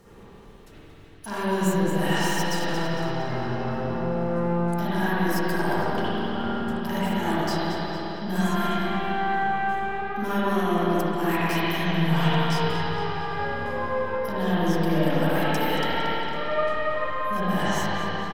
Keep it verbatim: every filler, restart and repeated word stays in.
I was the best, and I was cold. I felt nothing. My world was black and white, and I was good at what I did. The best.